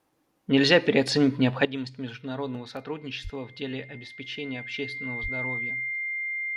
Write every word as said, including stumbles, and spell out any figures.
Нельзя переоценить необходимость международного сотрудничества в деле обеспечения общественного здоровья.